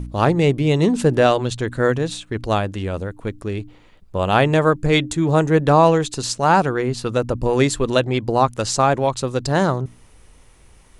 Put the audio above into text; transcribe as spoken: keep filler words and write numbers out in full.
"I may be an infidel, Mister Curtis," replied the other quickly, "but I never paid two hundred dollars to Slattery so that the police would let me block the sidewalks of the town."